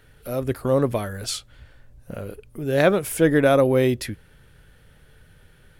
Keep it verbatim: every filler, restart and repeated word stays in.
of the coronavirus. Uh, they haven't figured out a way to